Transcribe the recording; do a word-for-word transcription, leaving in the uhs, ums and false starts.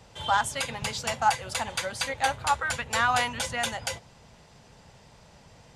plastic, and initially I thought it was kind of gross to drink out of copper, but now I understand that